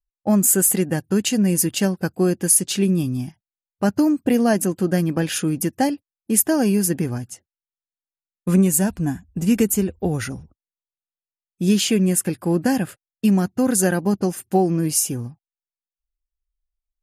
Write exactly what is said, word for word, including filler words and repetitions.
Он сосредоточенно изучал какое-то сочленение. Потом приладил туда небольшую деталь и стал ее забивать. Внезапно двигатель ожил. Еще несколько ударов, и мотор заработал в полную силу.